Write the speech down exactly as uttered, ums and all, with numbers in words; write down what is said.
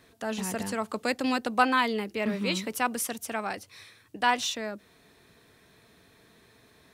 та же да, сортировка. Да. Поэтому это банальная первая угу. вещь, хотя бы сортировать. Дальше